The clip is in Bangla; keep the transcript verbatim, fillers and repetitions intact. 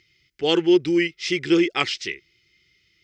পর্ব দুই শীঘ্রই আসছে।